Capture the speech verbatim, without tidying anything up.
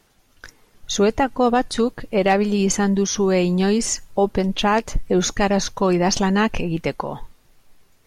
Zuetako batzuk erabili izan duzue inoiz OpenTrad euskarazko idazlanak egiteko.